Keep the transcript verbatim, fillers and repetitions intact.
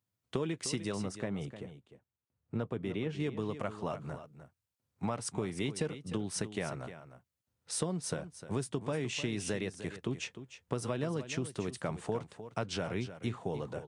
Толик сидел на скамейке. На побережье было прохладно. Морской ветер дул с океана. Солнце, выступающее из-за редких туч, позволяло чувствовать комфорт от жары и холода.